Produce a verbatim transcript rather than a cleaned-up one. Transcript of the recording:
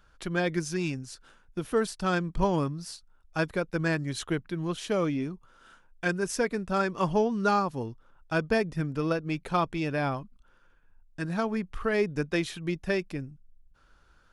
to magazines. The first time poems, I've got the manuscript and will show you, and the second time a whole novel. I begged him to let me copy it out, and how we prayed that they should be taken.